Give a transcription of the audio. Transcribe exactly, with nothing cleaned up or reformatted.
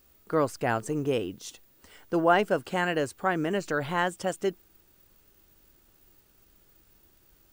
Girl Scouts engaged. The wife of Canada's Prime Minister has tested